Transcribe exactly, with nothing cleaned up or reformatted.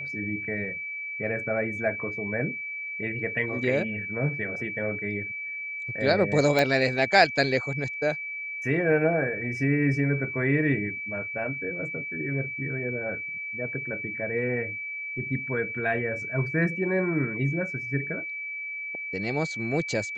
y vi que, que era esta isla Cozumel y dije, tengo que ¿Ya? ir, ¿no? Sí, o sí, tengo que ir. Claro, Eh, puedo verla desde acá, tan lejos no está. sí, no, no, y sí, sí me tocó ir y bastante, bastante divertido. Ya, la- ya te platicaré qué tipo de playas. ¿A ustedes tienen islas así cerca? Tenemos muchas